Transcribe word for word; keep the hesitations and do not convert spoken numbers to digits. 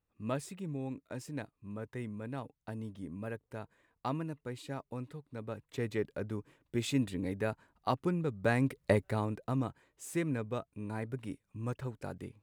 ꯃꯁꯤꯒꯤ ꯃꯑꯣꯡ ꯑꯁꯤꯅ ꯃꯇꯩ ꯃꯅꯥꯎ ꯑꯅꯤꯒꯤ ꯃꯔꯛꯇ ꯑꯃꯅ ꯄꯩꯁꯥ ꯑꯣꯟꯊꯣꯛꯅꯕ ꯆꯦꯖꯦꯠ ꯑꯗꯨ ꯄꯤꯁꯤꯟꯗ꯭ꯔꯤꯉꯩꯗ ꯑꯄꯨꯟꯕ ꯕꯦꯡꯛ ꯑꯦꯀꯥꯎꯟꯠ ꯑꯃ ꯁꯦꯝꯅꯕ ꯉꯥꯏꯕꯒꯤ ꯃꯊꯧ ꯇꯥꯗꯦ꯫